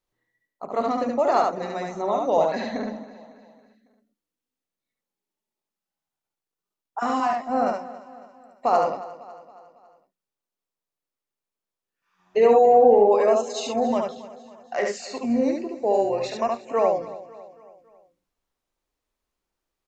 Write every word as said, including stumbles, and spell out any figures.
a próxima temporada, né? Mas não agora. Ah, ah, fala. Eu, eu assisti uma que é su- muito boa, chama From.